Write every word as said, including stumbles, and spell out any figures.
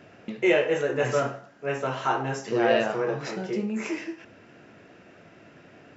Yeah, it's like there's a there's a hardness to it as compared to pancake